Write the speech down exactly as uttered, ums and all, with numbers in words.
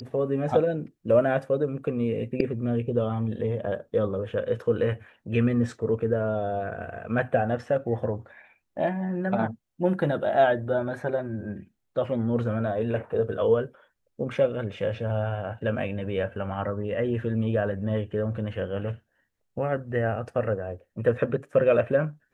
فاضي مثلا، لو انا قاعد فاضي ممكن ي- تيجي في دماغي كده واعمل ايه، آه، يلا يا باشا ادخل ايه جيمين سكرو كده، متع نفسك واخرج. آه انما فاهم. ممكن ابقى قاعد بقى مثلا، طافي النور زي ما انا قايل لك كده في الاول، ومشغل شاشة، افلام اجنبية افلام عربي، اي فيلم يجي على دماغي كده ممكن اشغله واقعد اتفرج عادي. انت بتحب تتفرج على الافلام؟